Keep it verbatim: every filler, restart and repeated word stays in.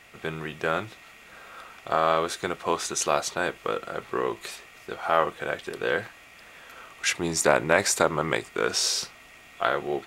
been redone. Uh, I was gonna post this last night, but I broke the power connector there, which means that next time I make this, I will